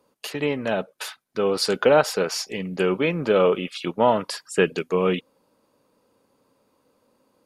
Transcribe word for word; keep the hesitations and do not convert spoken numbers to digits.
"Clean up those glasses in the window if you want," said the boy.